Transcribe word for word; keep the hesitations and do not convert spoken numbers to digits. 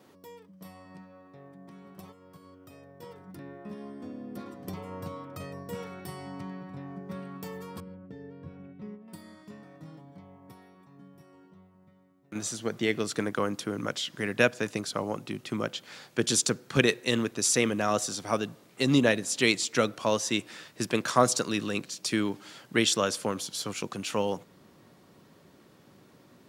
And this is what Diego is going to go into in much greater depth, I think, so I won't do too much. But just to put it in with the same analysis of how the in the United States, drug policy has been constantly linked to racialized forms of social control.